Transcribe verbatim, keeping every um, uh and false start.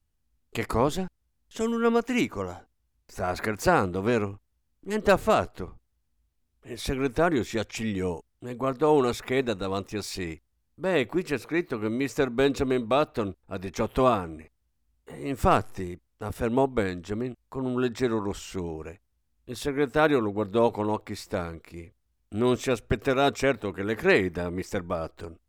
Che cosa? Sono una matricola. Sta scherzando, vero? Niente affatto. Il segretario si accigliò e guardò una scheda davanti a sé. Beh, qui c'è scritto che mister Benjamin Button ha diciotto anni. E infatti, affermò Benjamin con un leggero rossore. Il segretario lo guardò con occhi stanchi. Non si aspetterà certo che le creda, mister Button.